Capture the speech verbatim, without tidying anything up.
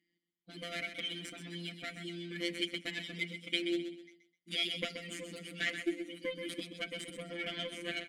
Quando eu era criança, a mãe fazia uma receita que ela chama de frango. E aí, quando eu fui dos mares, os dois enquanto se foram almoçar.